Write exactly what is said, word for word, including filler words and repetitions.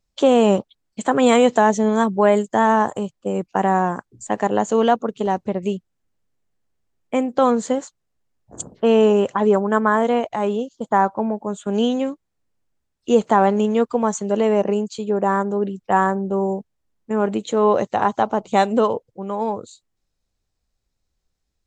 Que esta mañana yo estaba haciendo unas vueltas este, para sacar la cédula porque la perdí. Entonces, eh, había una madre ahí que estaba como con su niño y estaba el niño como haciéndole berrinche, llorando, gritando, mejor dicho, estaba hasta pateando unos,